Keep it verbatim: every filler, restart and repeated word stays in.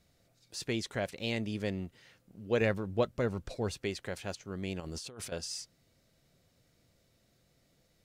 spacecraft and even whatever whatever poor spacecraft has to remain on the surface.